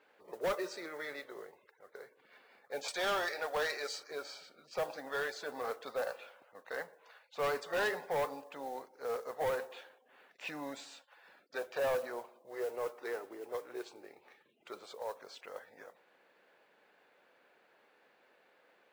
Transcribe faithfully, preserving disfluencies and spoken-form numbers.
What is he really doing? Okay, and stereo, in a way, is is something very similar to that. Okay, so it's very important to uh, avoid cues that tell you we are not there, we are not listening to this orchestra here.